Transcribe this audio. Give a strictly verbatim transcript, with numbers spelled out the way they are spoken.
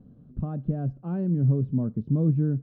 podcast. I am your host, Marcus Mosier.